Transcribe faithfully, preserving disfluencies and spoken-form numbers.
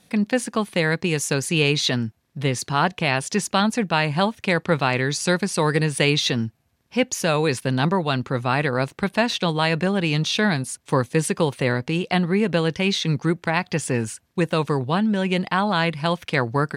American Physical Therapy Association. This podcast is sponsored by Healthcare Providers Service Organization. H I P S O is the number one provider of professional liability insurance for physical therapy and rehabilitation group practices, with over one million allied healthcare workers